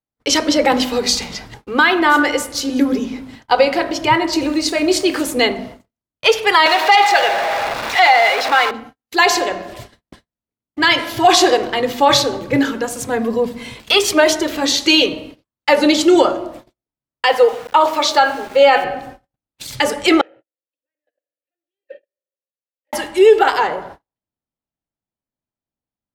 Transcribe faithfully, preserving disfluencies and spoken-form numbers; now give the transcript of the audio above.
Ich habe mich ja gar nicht vorgestellt. Mein Name ist Chiludi, aber ihr könnt mich gerne Chiludi Schweinischnikus nennen. Ich bin eine Fälscherin. Äh, ich meine, Fleischerin. Nein, Forscherin, eine Forscherin. Genau, das ist mein Beruf. Ich möchte verstehen. Also nicht nur. Also auch verstanden werden. Also immer. Also überall.